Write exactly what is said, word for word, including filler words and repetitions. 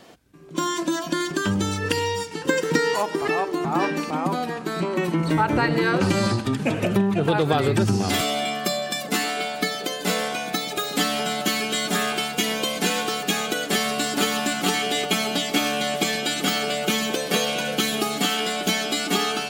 Opa, opa, opa, opa. Batalhas. Eu vou tomar as outras.